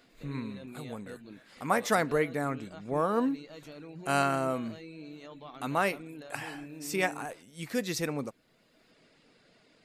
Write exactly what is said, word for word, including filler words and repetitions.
Hmm, I wonder. I might try and break down the worm. Um, I might... See, I, I, you could just hit him with a